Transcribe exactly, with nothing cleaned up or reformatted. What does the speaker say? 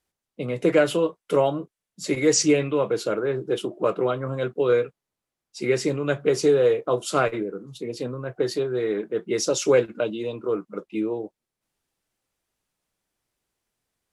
En este caso, Trump sigue siendo, a pesar de, de sus cuatro años en el poder, sigue siendo una especie de outsider, ¿no? Sigue siendo una especie de, de pieza suelta allí dentro del partido